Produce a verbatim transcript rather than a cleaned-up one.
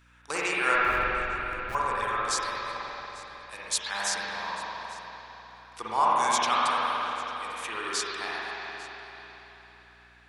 Lady Europe, more than ever mistaken, and was passing on. The mongoose jumped on her in a furious attack.